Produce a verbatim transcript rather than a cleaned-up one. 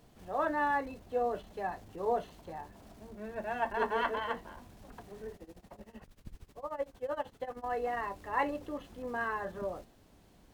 Жона ли теща, теща. Ой, теща моя, калитушки мажет.